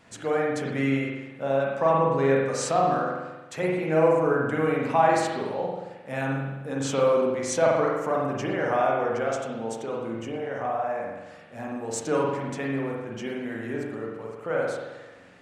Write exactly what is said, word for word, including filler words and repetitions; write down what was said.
It's going to be uh, probably at the summer taking over doing high school, and, and so it'll be separate from the junior high, where Justin will still do junior high, and, and will still continue with the junior youth group with Chris.